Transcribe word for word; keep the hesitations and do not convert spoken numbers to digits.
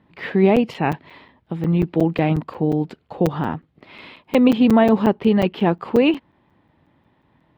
creator of a new board game called Koha. He mihi mai oha tēnei ki a koe.